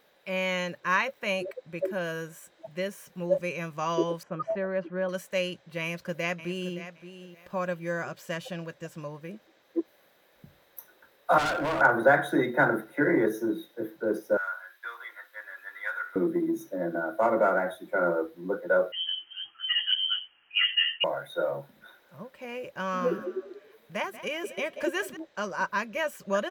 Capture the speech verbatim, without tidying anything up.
And I think because this movie involves some serious real estate, James, could that be part of your obsession with this movie? Uh, well, I was actually kind of curious as if this uh, building had been in any other movies, and uh, thought about actually trying to look it up. Far, so Okay. Um, that is it because this. Uh, I I guess. Well,